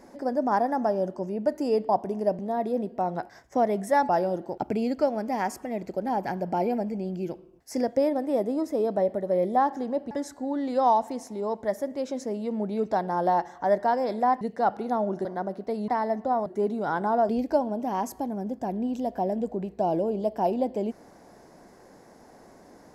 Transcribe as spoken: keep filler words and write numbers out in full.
வந்து மரண பயம் இருக்கும், விபத்து ஏற்படும் அப்படிங்கிற முன்னாடியே நிற்பாங்க. ஃபார் எக்ஸாம்பிள் பயம் இருக்கும். அப்படி இருக்கவங்க வந்து ஆஸ்பிரின் எடுத்துக்கொண்டு அது அந்த பயம் வந்து நீங்கிடும். சில பேர் வந்து எதையும் செய்ய பயப்படுவார். எல்லாத்துலேயுமே பீப்பிள் ஸ்கூல்லையோ ஆஃபீஸ்லையோ ப்ரெசன்டேஷன் செய்ய முடியும் தன்னால், அதற்காக எல்லா இருக்குது அப்படின்னு அவங்களுக்கு நம்மக்கிட்ட டேலண்ட்டும் அவங்க தெரியும். ஆனாலும் அது இருக்கவங்க வந்து ஆஸ்பிரினை வந்து தண்ணீரில் கலந்து குடித்தாலோ இல்லை கையில் தெளி